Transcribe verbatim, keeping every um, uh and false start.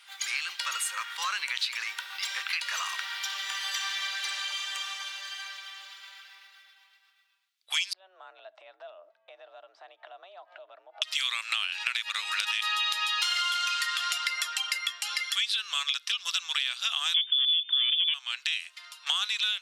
மேலும் பல சிறப்பான நிகழ்ச்சிகளை நீங்கள் கேட்கலாம். குயின்ஸ்லாந்து மாநில தேர்தல் எதிர்வரும் சனிக்கிழமை அக்டோபர் முப்பத்தி ஓராம் நாள் நடைபெற உள்ளது. குயின்ஸ்லாந்து மாநிலத்தில் முதன்முறையாக ஆயிரம் ஆண்டு மாநில